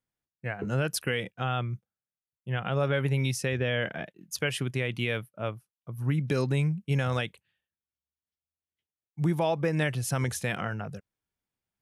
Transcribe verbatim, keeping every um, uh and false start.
Yeah, no, that's great. Um, you know, I love everything you say there, especially with the idea of, of, of rebuilding, you know, like we've all been there to some extent or another.